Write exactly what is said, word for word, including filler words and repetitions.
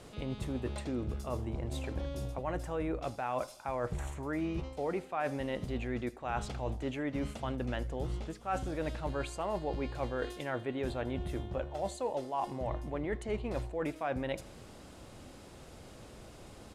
into the tube of the instrument. I want to tell you about our free forty-five minute didgeridoo class called Didgeridoo Fundamentals. This class is going to cover some of what we cover in our videos on YouTube, but also a lot more. When you're taking a forty-five minute